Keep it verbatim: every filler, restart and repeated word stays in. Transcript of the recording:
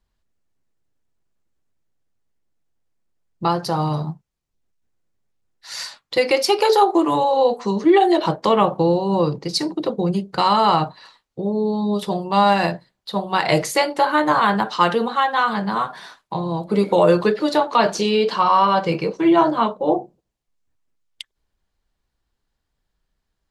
맞아. 되게 체계적으로 그 훈련을 받더라고. 내 친구도 보니까, 오, 정말, 정말 액센트 하나하나, 발음 하나하나, 어, 그리고 얼굴 표정까지 다 되게 훈련하고,